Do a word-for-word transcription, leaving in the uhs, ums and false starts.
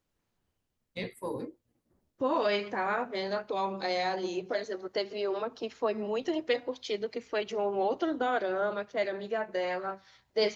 E foi. Foi, tá vendo atual, é, ali, por exemplo, teve uma que foi muito repercutido, que foi de um outro dorama, que era amiga dela,